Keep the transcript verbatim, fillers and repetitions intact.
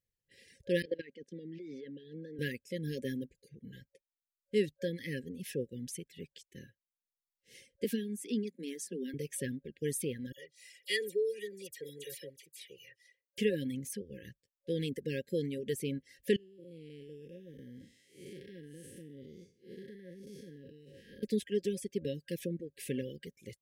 Då det hade verkat som om liemannen verkligen hade henne på kornet, utan även i fråga om sitt rykte. Det fanns inget mer slående exempel på det senare än våren nittonhundrafemtiotre, kröningsåret, då hon inte bara kungjorde sin förlovning att hon skulle dra sig tillbaka från bokförlaget Lytt.